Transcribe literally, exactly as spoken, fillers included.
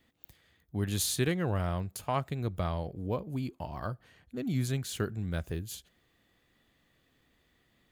We're just sitting around talking about what we are and then using certain methods